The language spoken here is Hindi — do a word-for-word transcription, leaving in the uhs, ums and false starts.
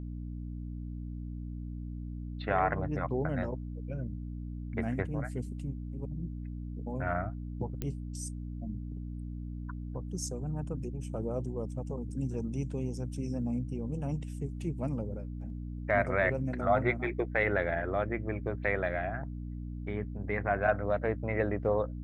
चार में से ऑप्शन है, किसके थोड़े? हाँ फोर्टी सेवन में तो देश आजाद हुआ था, तो इतनी जल्दी तो ये सब चीजें नहीं थी होंगी। नाइनटीन फिफ्टी वन लग रहा है। करेक्ट, लॉजिक बिल्कुल सही लगाया, लॉजिक बिल्कुल सही लगाया कि देश आजाद हुआ तो इतनी जल्दी तो